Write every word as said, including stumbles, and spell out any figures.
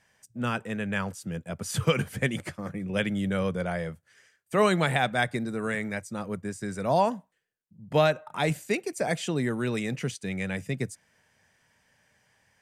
not an announcement episode of any kind, letting you know that I have throwing my hat back into the ring. That's not what this is at all. But I think it's actually a really interesting, and I think it's